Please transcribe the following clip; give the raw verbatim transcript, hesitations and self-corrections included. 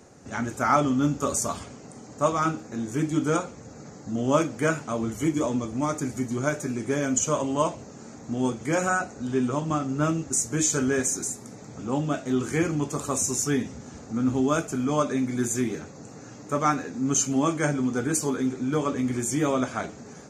يعني تعالوا ننطق صح. طبعا الفيديو ده موجه، او الفيديو او مجموعه الفيديوهات اللي جايه ان شاء الله موجهه للي هم نون سبيشاليستس، اللي هم الغير متخصصين من هواة اللغه الانجليزيه. طبعا مش موجه لمدرسي اللغه الانجليزيه ولا حاجه،